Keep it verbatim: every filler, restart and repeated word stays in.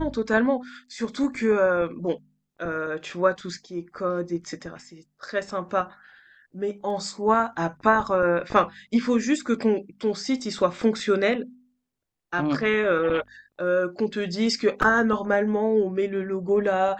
Non, totalement. Surtout que, euh, bon, euh, tu vois, tout ce qui est code, et cetera, c'est très sympa. Mais en soi, à part... euh, Enfin, il faut juste que ton, ton site, il soit fonctionnel. Mm. Après, euh, euh, qu'on te dise que, ah, normalement, on met le logo là,